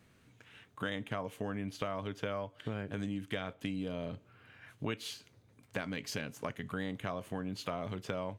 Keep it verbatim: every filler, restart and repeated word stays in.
Grand Californian style hotel. Right. And then you've got the, uh, which that makes sense, like a Grand Californian style hotel.